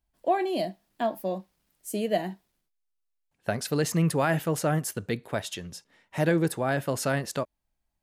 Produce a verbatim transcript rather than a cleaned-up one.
or an ear out for. See you there. Thanks for listening to I F L Science The Big Questions. Head over to I F L Science dot com